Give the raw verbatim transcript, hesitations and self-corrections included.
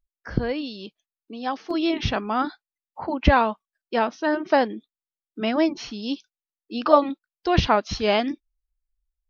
可以，你要复印什么？护照要三份，没问题。一共多少钱？